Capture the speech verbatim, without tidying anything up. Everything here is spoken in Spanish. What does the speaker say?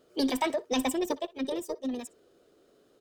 Mientras tanto, la estación de subte mantiene su denominación.